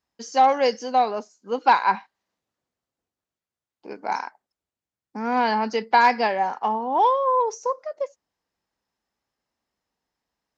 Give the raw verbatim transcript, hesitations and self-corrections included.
萧睿知道了死法，对吧？嗯，然后这八个人，哦 ，so good。